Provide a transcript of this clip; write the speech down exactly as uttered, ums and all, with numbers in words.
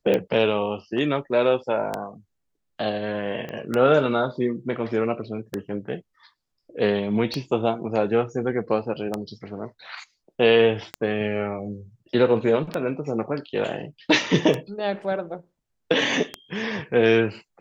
Pe- pero sí, ¿no? Claro, o sea, eh, luego de la nada sí me considero una persona inteligente, eh, muy chistosa, o sea, yo siento que puedo hacer reír a muchas personas, este, um, y lo considero un talento, o sea, no cualquiera, ¿eh? De acuerdo.